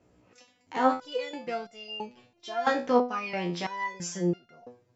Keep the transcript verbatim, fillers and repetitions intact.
L K N Building, Jalan Toa Payoh, and Jalan Sendu.